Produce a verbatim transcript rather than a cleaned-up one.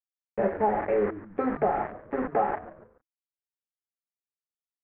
That's called a super, super.